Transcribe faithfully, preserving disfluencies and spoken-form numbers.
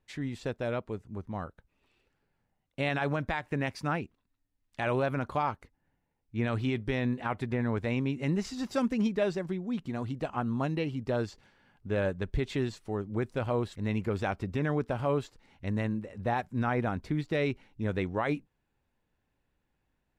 sure you set that up with, with Mark. And I went back the next night at eleven o'clock. You know, he had been out to dinner with Amy, and this is something he does every week. You know, he on Monday he does the the pitches for with the host, and then he goes out to dinner with the host, and then th- that night on Tuesday, you know, they write.